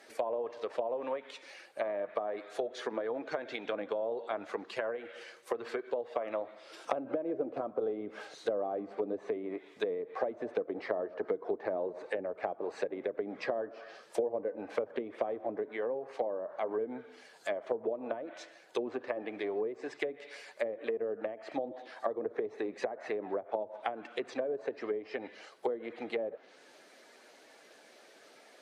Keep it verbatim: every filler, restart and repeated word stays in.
followed the following week uh, by folks from my own county in Donegal and from Kerry for the football final. And many of them can't believe their eyes when they see the prices they're being charged to book hotels in our capital city. They're being charged four hundred fifty, five hundred euro for a room uh, for one night. Those attending the Oasis gig uh, later next month are going to face the exact same rip-off. And it's now a situation where you can get